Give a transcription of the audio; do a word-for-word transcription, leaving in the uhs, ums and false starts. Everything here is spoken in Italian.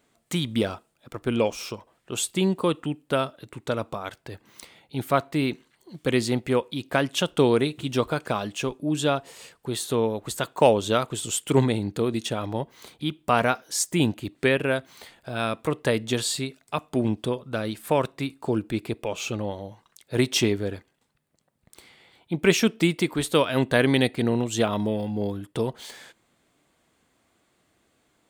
tibia, è proprio l'osso, lo stinco è tutta, è tutta la parte. Infatti, per esempio, i calciatori, chi gioca a calcio, usa questo, questa cosa, questo strumento, diciamo, i parastinchi, per uh, proteggersi appunto dai forti colpi che possono ricevere. Impresciuttiti, questo è un termine che non usiamo molto,